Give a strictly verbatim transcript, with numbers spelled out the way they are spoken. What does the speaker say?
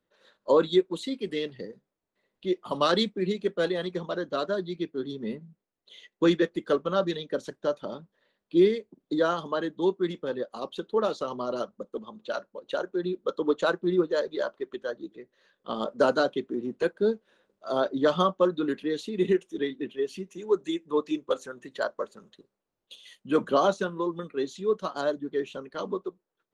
और ये उसी की देन है कि हमारी पीढ़ी के पहले यानी कि हमारे दादाजी की पीढ़ी में कोई व्यक्ति कल्पना भी नहीं कर सकता था कि, या हमारे दो पीढ़ी पहले आपसे थोड़ा सा हमारा मतलब हम चार चार पीढ़ी मतलब वो चार पीढ़ी हो जाएगी आपके पिताजी के आ, दादा की पीढ़ी तक, यहाँ पर जो लिटरेसी रेट लिटरेसी थी वो दो तीन परसेंट थी, चार परसेंट थी। जो ग्रास एनरोलमेंट रेशियो था हायर एजुकेशन का वो तो